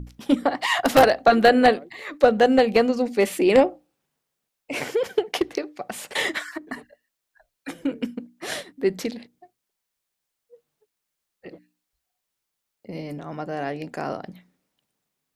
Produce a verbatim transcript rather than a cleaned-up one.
Para, para andar, nal- para andar nalgueando a tus vecinos. ¿Qué te pasa? De Chile. Eh, no, matar a alguien cada dos años.